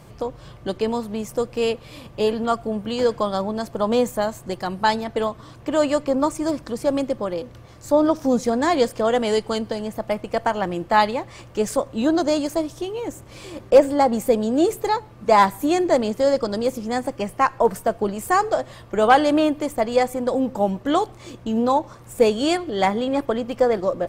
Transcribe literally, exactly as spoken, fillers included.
lo que hemos visto que él no ha cumplido con algunas promesas de campaña, pero creo yo que no ha sido exclusivamente por él. Son los funcionarios que ahora me doy cuenta en esta práctica parlamentaria, que son, y uno de ellos, ¿sabes quién es? Es la viceministra de Hacienda del Ministerio de Economía y Finanzas, que está obstaculizando, probablemente estaría haciendo un complot y no seguir las líneas políticas del, go